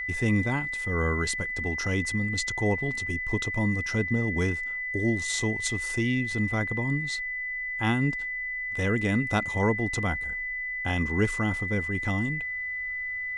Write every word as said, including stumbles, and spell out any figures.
thing that, for a respectable tradesman, Mister Caudle, to be put upon the treadmill with all sorts of thieves and vagabonds? And, there again, that horrible tobacco, and riff-raff of every kind?